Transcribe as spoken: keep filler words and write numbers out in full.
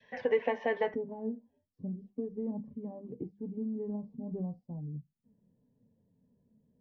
Les fenêtres des façades latérales sont disposées en triangle et soulignent l'élancement de l'ensemble.